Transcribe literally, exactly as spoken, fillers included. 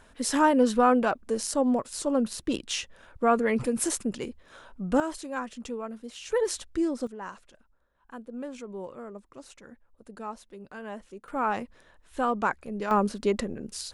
His Highness wound up this somewhat solemn speech rather inconsistently, bursting out into one of his shrillest peals of laughter, and the miserable Earl of Gloucester, with a gasping, unearthly cry, fell back in the arms of the attendants.